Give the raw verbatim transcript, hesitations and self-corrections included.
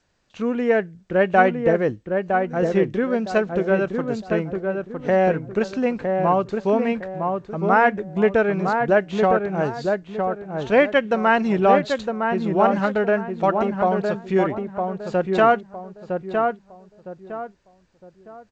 truly a dread-eyed devil, dread-eyed as he drew himself together for the spring, hair bristling, mouth foaming, a mad glitter in his bloodshot eyes. Straight at the man he launched his one hundred forty pounds of fury, surcharged, surcharged, surcharged, surcharged.